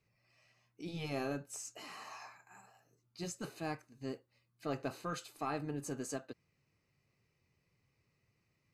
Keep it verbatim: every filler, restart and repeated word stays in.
Yeah, that's just the fact that for like the first five minutes of this episode,